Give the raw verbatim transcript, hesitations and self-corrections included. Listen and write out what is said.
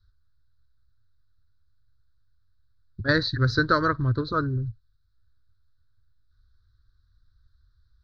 ماشي، بس انت عمرك ما هتوصل.